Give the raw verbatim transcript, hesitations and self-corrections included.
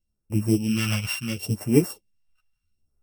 Biz de bunların arasında seçeceğiz.